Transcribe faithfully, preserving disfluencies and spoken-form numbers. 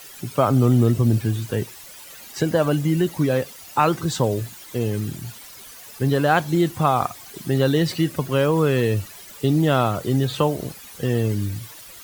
før nul nul på min fødselsdag. Selv da jeg var lille, kunne jeg aldrig sove. Øhm, men jeg lærte lige et par, men jeg læste lige et par breve, øh, inden jeg, inden jeg sov. Øhm,